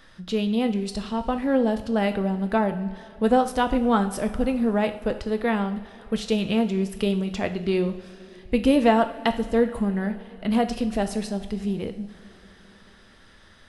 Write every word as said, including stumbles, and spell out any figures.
Jane Andrews to hop on her left leg around the garden, without stopping once or putting her right foot to the ground, which Jane Andrews gamely tried to do, but gave out at the third corner and had to confess herself defeated.